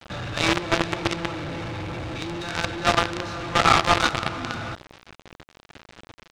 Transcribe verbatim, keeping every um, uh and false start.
أيها المؤمنون إن أبلغ المسلم أعظمه